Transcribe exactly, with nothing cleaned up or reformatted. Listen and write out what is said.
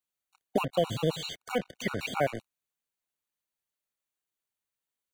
What does this picture say?